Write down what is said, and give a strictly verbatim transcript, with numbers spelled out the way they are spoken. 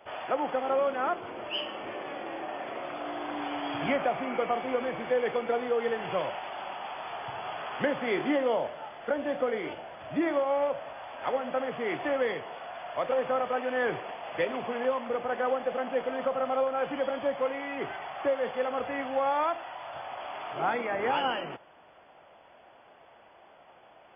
La busca Maradona. Y está cinco el partido Messi Tevez contra Diego Violenzo. Messi, Diego, Francescoli. Diego, aguanta Messi, Tevez. Otra vez ahora para Lionel. De lujo y de hombro para que aguante Francescoli. Dijo para Maradona, decide Francescoli. Tevez que la amortigua. Ay, ay, ay.